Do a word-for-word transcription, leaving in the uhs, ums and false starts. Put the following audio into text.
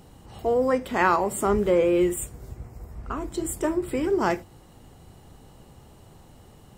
Holy cow, some days I just don't feel like